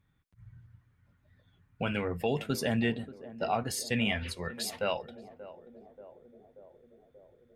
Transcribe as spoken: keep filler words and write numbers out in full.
When the revolt was ended, the Augustinians were expelled.